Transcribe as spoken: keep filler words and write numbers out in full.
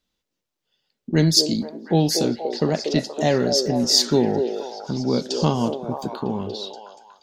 Rimsky also corrected errors in the score and worked hard with the chorus.